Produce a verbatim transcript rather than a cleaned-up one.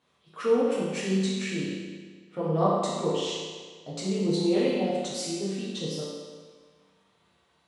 He crawled from tree to tree, from log to bush, until he was near enough to see the features of